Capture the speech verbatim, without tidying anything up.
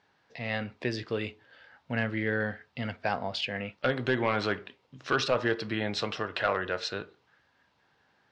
and physically whenever you're in a fat loss journey? I think a big one is, like, first off, you have to be in some sort of calorie deficit.